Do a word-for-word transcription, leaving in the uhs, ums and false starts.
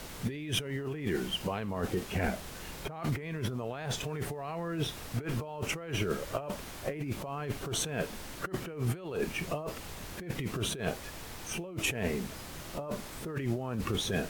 These are your leaders by market cap. Top gainers in the last twenty-four hours, Bitball Treasure up eighty-five percent, Crypto Village up fifty percent, Flowchain up thirty-one percent,